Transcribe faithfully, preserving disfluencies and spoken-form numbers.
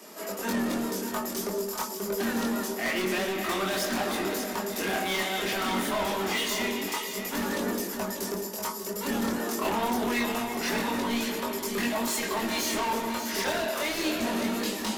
Elle est belle comme la statue de la Vierge à l'enfant Jésus. Comment voulez-vous, je vous prie, que dans ces conditions, je prie.